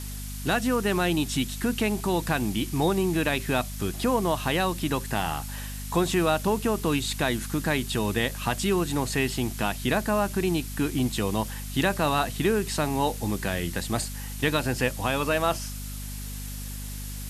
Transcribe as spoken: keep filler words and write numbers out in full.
ラジオで毎日聞く健康管理モーニングライフアップ、今日の早起きドクター。今週は東京都医師会副会長で八王子の精神科平川クリニック院長の平川博之さんをお迎えいたします。平川先生、おはようございます。